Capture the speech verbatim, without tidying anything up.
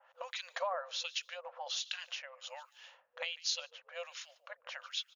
Who can carve such beautiful statues or paint such beautiful pictures?